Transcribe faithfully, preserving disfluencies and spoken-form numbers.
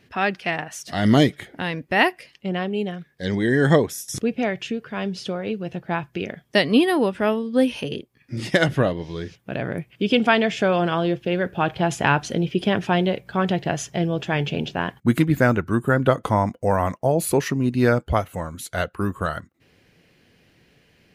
Podcast. I'm Mike. I'm Beck. And I'm Nina. And we're your hosts. We pair a true crime story with a craft beer that Nina will probably hate. Yeah, probably. Whatever. You can find our show on all your favorite podcast apps, and if you can't find it, contact us and we'll try and change that. We can be found at brew crime dot com or on all social media platforms at Brew Crime.